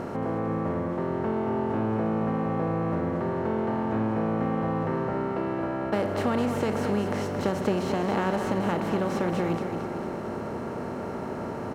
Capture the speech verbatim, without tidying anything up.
At twenty-six weeks gestation, Addison had fetal surgery.